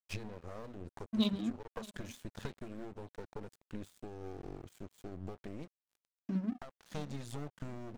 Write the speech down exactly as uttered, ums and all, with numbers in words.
général, et mm-hmm. tu vois, parce que je suis très curieux donc à connaître plus euh, sur ce beau pays. Mm-hmm. Après, disons que